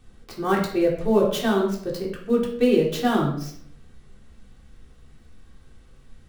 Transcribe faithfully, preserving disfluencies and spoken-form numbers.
It might be a poor chance, but it would be a chance.